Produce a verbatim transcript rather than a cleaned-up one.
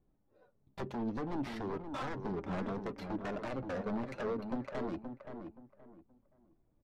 Dydw i ddim yn siŵr pa ddiwrnod oeddet ti fel arfer yn ei clywed hi'n canu.